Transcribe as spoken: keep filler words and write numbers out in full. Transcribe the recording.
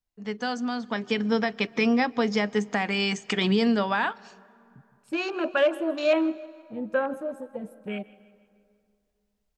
De todos modos, cualquier duda que tenga, pues ya te estaré escribiendo, ¿va? Sí, me parece bien. Entonces, este,